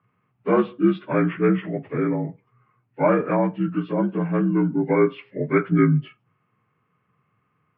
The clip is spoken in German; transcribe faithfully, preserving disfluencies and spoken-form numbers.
Das ist ein schlechterer Trailer, weil er die gesamte Handlung bereits vorwegnimmt.